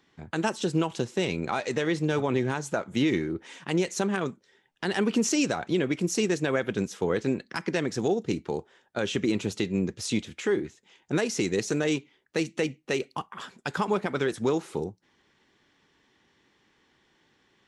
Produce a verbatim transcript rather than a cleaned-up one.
And that's just not a thing. I, there is no one who has that view. And yet somehow, and, and we can see that, you know, we can see there's no evidence for it. And academics of all people uh, should be interested in the pursuit of truth. And they see this and they, they, they, they, uh, I can't work out whether it's willful.